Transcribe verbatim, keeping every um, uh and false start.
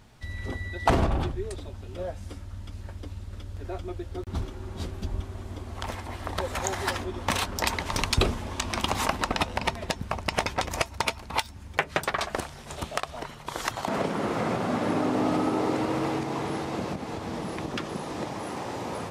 This one on T V or something? Yes. Is that maybe good?